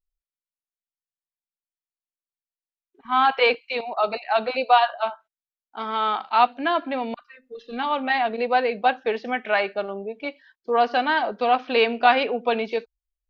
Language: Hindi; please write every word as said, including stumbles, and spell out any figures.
हाँ देखती हूँ, अगली अगली बार अ, हाँ आप ना अपनी मम्मा से भी पूछ लेना, और मैं अगली बार एक बार फिर से मैं ट्राई करूंगी कि थोड़ा सा ना, थोड़ा फ्लेम का ही ऊपर नीचे